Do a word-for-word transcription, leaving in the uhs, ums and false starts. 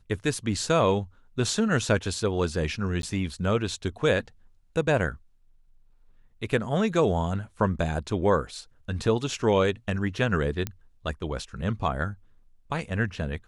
If this be so, the sooner such a civilization receives notice to quit, the better. It can only go on from bad to worse, until destroyed and regenerated, like the Western Empire, by energetic